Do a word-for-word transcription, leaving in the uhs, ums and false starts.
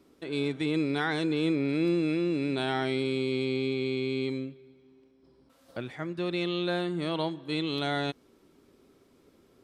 إذن عن النعيم الحمد لله رب العالمين